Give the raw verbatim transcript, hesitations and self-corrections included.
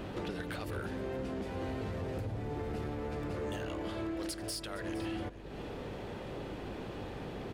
to their cover. Now, let's get started.